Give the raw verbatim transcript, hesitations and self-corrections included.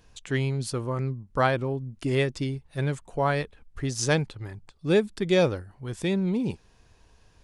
Streams of unbridled gaiety and of quiet presentiment live together within me.